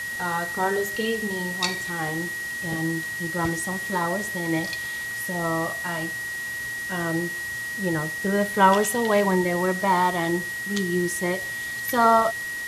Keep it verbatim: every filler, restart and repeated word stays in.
uh, Carlos gave me one time, and he brought me some flowers in it. So I, um, you know, threw the flowers away when they were bad and reuse it. So